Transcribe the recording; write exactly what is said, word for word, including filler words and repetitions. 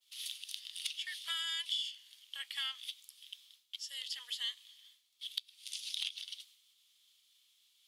shirt punch dot com. Save ten percent.